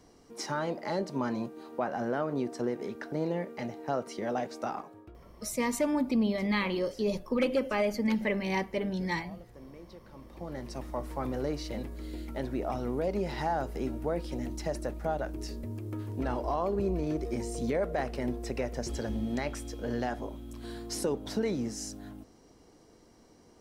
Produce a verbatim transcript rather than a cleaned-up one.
time and money while allowing you to live a cleaner and healthier lifestyle. Se hace multimillonario y descubre que padece una enfermedad terminal. Components of our formulation, and we already have a working and tested product. Now all we need is your backing to get us to the next level. So please